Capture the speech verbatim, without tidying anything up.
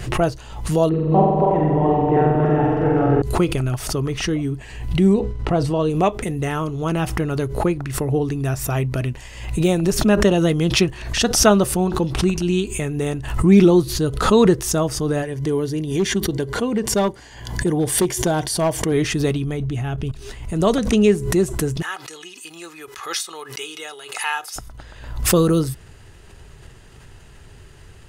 press volume up and volume down one after another quick enough. So make sure you do press volume up and down one after another quick before holding that side button. Again, this method, as I mentioned, shuts down the phone completely and then reloads the code itself, so that if there was any issues with the code itself, it will fix that software issues that you might be having. And the other thing is, this does not delete any of your personal data like apps, photos,